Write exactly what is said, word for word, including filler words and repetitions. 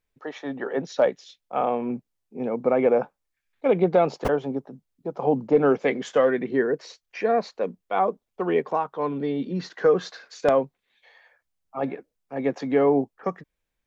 appreciated your insights. Um, you know, but I gotta gotta get downstairs and get the get the whole dinner thing started here. It's just about three o'clock on the East Coast, so I get I get to go cook